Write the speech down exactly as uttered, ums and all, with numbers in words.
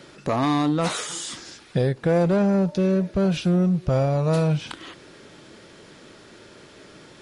Palas. Ekadate Pasun Palas.